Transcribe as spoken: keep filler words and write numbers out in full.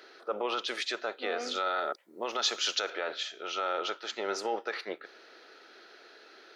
No bo rzeczywiście tak jest, mm. że można się przyczepiać, że, że ktoś, nie wiem, złą technikę.